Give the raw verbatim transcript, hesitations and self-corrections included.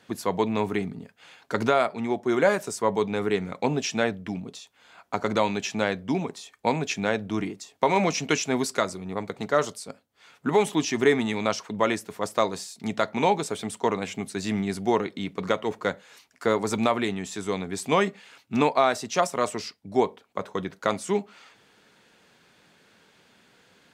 быть свободного времени. Когда у него появляется свободное время, он начинает думать. А когда он начинает думать, он начинает дуреть. По-моему, очень точное высказывание, вам так не кажется? В любом случае, времени у наших футболистов осталось не так много. Совсем скоро начнутся зимние сборы и подготовка к возобновлению сезона весной. Ну а сейчас, раз уж год подходит к концу,